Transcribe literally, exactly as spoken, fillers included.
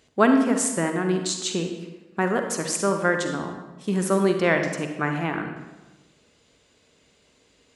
One kiss then on each cheek, my lips are still virginal, he has only dared to take my hand.